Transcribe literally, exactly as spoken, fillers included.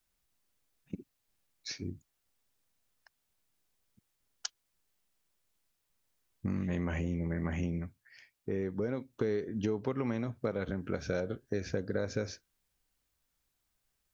Sí, me imagino, me imagino. Eh, bueno, pues yo por lo menos para reemplazar esas grasas